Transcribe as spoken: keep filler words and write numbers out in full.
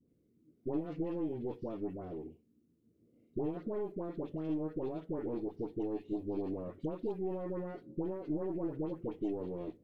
When I get in with everybody. When I tell you guys to try and work an effort into situations anymore, churches, you know, they're not, they're not really going to benefit you in it.